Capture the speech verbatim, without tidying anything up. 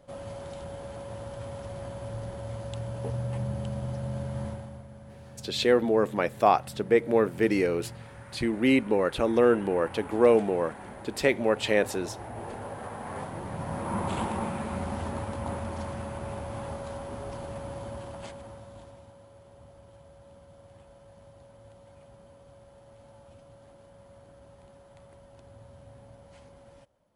To share more of my thoughts, to make more videos, to read more, to learn more, to grow more, to take more chances.